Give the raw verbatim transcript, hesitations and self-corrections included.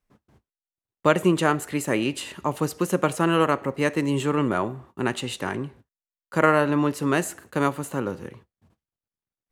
Părți din ce am scris aici au fost puse persoanelor apropiate din jurul meu în acești ani, cărora le mulțumesc că mi-au fost alături.